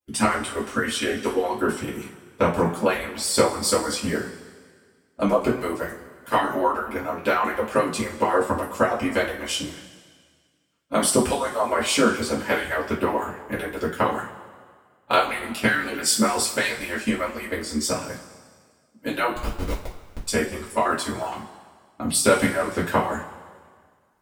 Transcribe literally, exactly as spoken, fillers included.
Time to appreciate the wall graffiti that proclaims so-and-so is here. I'm up and moving, car ordered, and I'm downing a protein bar from a crappy vending machine. I'm still pulling on my shirt as I'm heading out the door and into the car. I don't even care that it smells faintly of human leavings inside. And nope, taking far too long. I'm stepping out of the car.